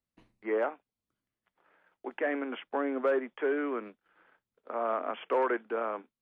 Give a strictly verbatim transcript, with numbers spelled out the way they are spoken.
Yeah. We came in the spring of eighty-two, and uh, I started um,